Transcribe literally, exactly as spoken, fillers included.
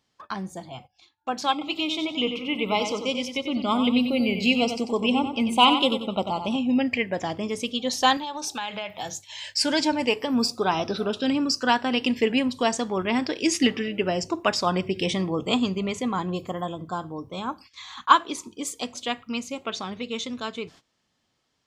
Answer है। Personification एक literary device होती है जिसपे कोई नॉन लिविंग कोई निर्जीव वस्तु को भी हम इंसान के रूप में बताते हैं, ह्यूमन ट्रेट बताते हैं। जैसे कि जो सन है वो स्माइल्ड एट अस, सूरज हमें देखकर मुस्कुराया, तो सूरज तो नहीं मुस्कुराता लेकिन फिर भी हम उसको ऐसा बोल रहे हैं, तो इस लिटरेरी डिवाइस को पर्सोनिफिकेशन बोलते हैं। हिंदी में से मानवीयकरण अलंकार बोलते हैं। आप आप इस इस एक्सट्रैक्ट में से पर्सोनिफिकेशन का जो